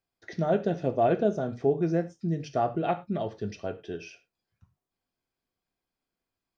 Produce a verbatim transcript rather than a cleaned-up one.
Knallt der Verwalter seinem Vorgesetzten den Stapel Akten auf den Schreibtisch.